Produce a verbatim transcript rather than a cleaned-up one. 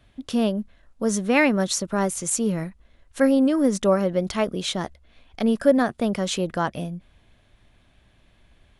King was very much surprised to see her, for he knew his door had been tightly shut, and he could not think how she had got in.